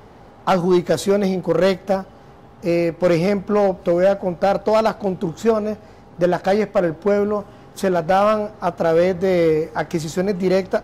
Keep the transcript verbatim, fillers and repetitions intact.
adjudicaciones incorrectas. Eh, por ejemplo, te voy a contar, todas las construcciones de las calles para el pueblo se las daban a través de adquisiciones directas